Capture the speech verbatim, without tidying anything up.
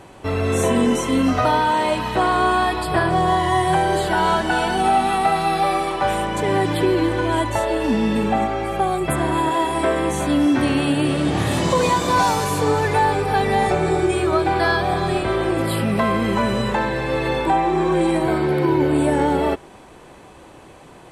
星星白发成少年，这句话请你放在心底，不要告诉任何人你我的离去，不要不要。